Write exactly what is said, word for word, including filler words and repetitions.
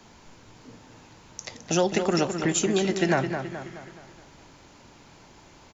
желтый кружок, включи мне Литвина.